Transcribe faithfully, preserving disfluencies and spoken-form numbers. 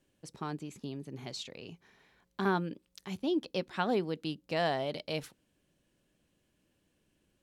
Ponzi schemes in history. Um, I think it probably would be good if